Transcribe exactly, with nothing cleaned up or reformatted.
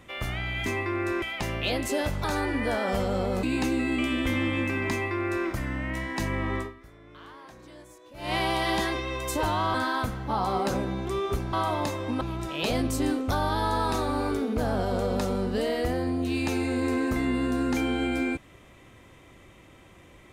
enter under you. I just can't talk my heart oh, my, into